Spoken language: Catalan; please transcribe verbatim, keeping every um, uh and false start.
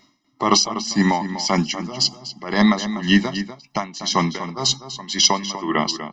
Per Sant Simó i Sant Judes, verem escollides, tant si són verdes com si són madures.